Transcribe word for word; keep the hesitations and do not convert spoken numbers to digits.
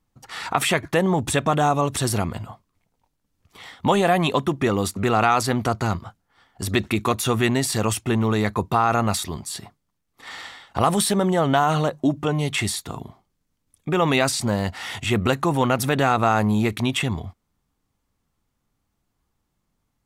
avšak ten mu přepadával přes rameno. Moje ranní otupělost byla rázem tatam. Zbytky kocoviny se rozplynuly jako pára na slunci. Hlavu jsem měl náhle úplně čistou. Bylo mi jasné, že Blackovo nadzvedávání je k ničemu.